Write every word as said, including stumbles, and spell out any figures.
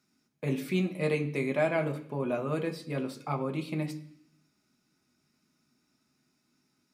El fin era integrar a los pobladores y a los aborígenes